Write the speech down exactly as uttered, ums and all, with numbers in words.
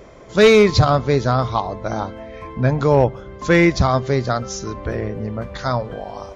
非常非常好的，能够非常非常慈悲。你们看我